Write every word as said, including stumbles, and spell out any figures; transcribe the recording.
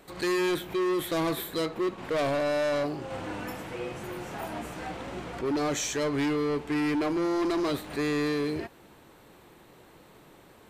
तेस्तु सहस्रकृत्रः पुनश्च भ्योऽपि नमो नमस्ते।